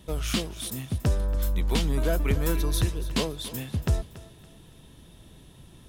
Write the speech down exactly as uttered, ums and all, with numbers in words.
Пошел с ней, не помню, как приметил себе после.